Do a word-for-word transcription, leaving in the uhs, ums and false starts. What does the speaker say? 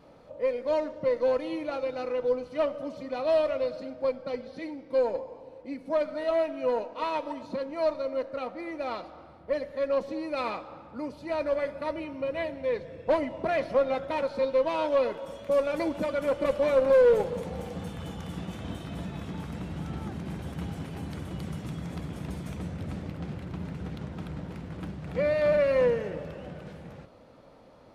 El golpe gorila de la revolución fusiladora en el cincuenta y cinco y fue dueño, amo y señor de nuestras vidas, el genocida Luciano Benjamín Menéndez, hoy preso en la cárcel de Bauer por la lucha de nuestro pueblo. ¡Eh!